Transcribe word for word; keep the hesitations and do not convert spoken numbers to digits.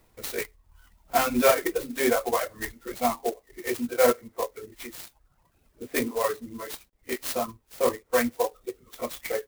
see. And uh, if it doesn't do that for whatever reason, for example, if it isn't developing properly, which is the thing that worries me most, it's um, sorry, brain fog, difficult to concentrate.